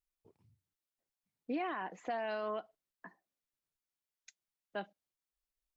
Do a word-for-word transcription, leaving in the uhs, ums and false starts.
Yeah, so the